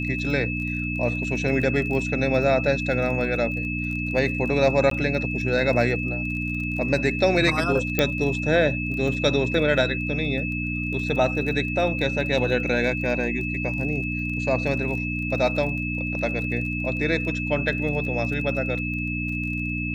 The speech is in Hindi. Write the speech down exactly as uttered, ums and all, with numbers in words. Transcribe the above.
खींच ले और उसको सोशल मीडिया पे पोस्ट करने में मज़ा आता है, इंस्टाग्राम वगैरह पे। तो भाई एक फोटोग्राफर रख लेंगे तो खुश हो जाएगा भाई अपना। अब मैं देखता हूँ, मेरे एक हाँ दोस्त का दोस्त है दोस्त का दोस्त है मेरा, डायरेक्ट तो नहीं है, उससे बात करके देखता हूँ कैसा क्या बजट रहेगा, क्या रहेगी उसकी कहानी, उस हिसाब से मैं तेरे को बताता हूँ पता करके। और तेरे कुछ कांटेक्ट में हो तो वहाँ से भी पता कर।